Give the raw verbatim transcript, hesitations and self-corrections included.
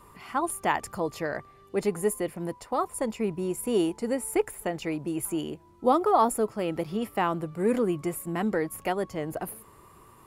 Hallstatt culture, which existed from the twelfth century B C to the sixth century B C. Wongo also claimed that he found the brutally dismembered skeletons of